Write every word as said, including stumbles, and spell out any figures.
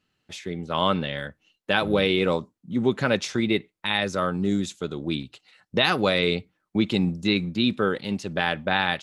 streams on there. That way it'll, you will kind of treat it as our news for the week. That way we can dig deeper into Bad Batch